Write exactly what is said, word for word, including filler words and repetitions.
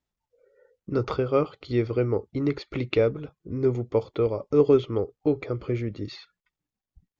Notre erreur qui est vraiment inexplicable ne vous portera heureusement aucun préjudice.